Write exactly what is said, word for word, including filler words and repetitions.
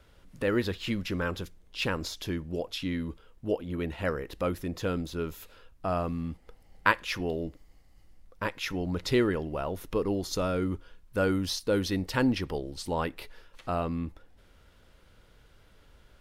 there is a huge amount of chance to what you what you inherit, both in terms of um, actual actual material wealth, but also those those intangibles like um,